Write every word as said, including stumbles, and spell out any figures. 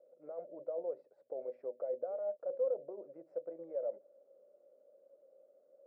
нам удалось с помощью Кайдара, который был вице-премьером.